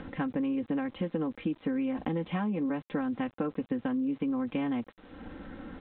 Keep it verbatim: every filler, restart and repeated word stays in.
Company is an artisanal pizzeria and Italian restaurant that focuses on using organics.